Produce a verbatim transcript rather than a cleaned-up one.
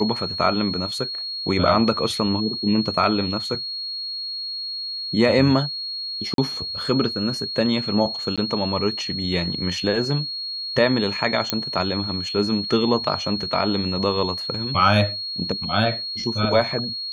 تجربة فتتعلم بنفسك ويبقى فعلا. عندك اصلا مهارة ان انت تعلم نفسك، يا مم. اما تشوف خبرة الناس التانية في الموقف اللي انت ما مرتش بيه. يعني مش لازم تعمل الحاجة عشان تتعلمها، مش لازم تغلط عشان تتعلم ان ده غلط، فاهم؟ معاك. انت معاك. تشوف فعلا. واحد